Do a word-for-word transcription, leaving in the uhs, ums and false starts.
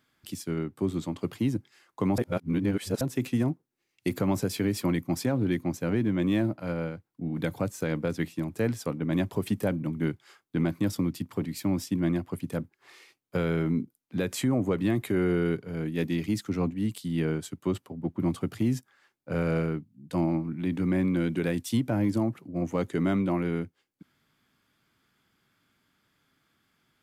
qui se posent aux entreprises. Comment mener certains de ses clients et comment s'assurer, si on les conserve, de les conserver de manière euh, ou d'accroître sa base de clientèle sur, de manière profitable, donc de, de maintenir son outil de production aussi de manière profitable. Euh, là-dessus, on voit bien qu'il euh, y a des risques aujourd'hui qui euh, se posent pour beaucoup d'entreprises euh, dans les domaines de l'I T, par exemple, où on voit que même dans le